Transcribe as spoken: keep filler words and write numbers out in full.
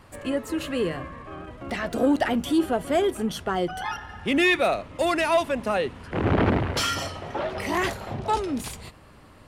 Ihr zu schwer. Da droht ein tiefer Felsenspalt. Hinüber, ohne Aufenthalt. Krach, Bums!